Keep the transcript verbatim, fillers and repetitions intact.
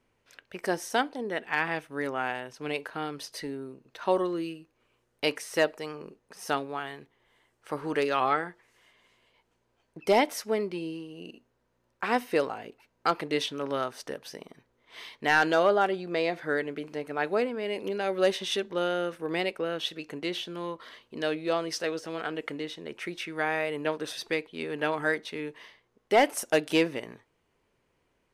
Because something that I have realized when it comes to totally accepting someone for who they are, that's when the, I feel like, unconditional love steps in. Now, I know a lot of you may have heard and be thinking like, wait a minute, you know, relationship love, romantic love should be conditional. You know, you only stay with someone under condition. They treat you right and don't disrespect you and don't hurt you. That's a given.